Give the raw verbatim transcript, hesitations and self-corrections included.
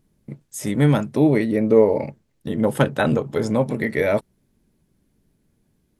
Sí me mantuve yendo y no faltando, pues no, porque quedaba